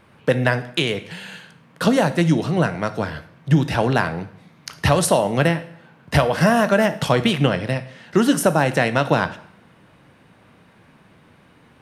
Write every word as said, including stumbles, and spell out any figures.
เป็นนางเอกเขาอยากจะอยู่ข้างหลังมากกว่าอยู่แถวหลังแถวสองก็ได้แถวห้าก็ได้ถอยไปอีกหน่อยก็ได้รู้สึกสบายใจมากกว่า